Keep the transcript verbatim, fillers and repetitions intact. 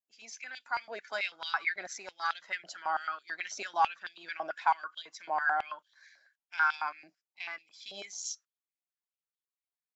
he's going to probably play a lot. You're going to see a lot of him tomorrow. You're going to see a lot of him even on the power play tomorrow. Um, and he's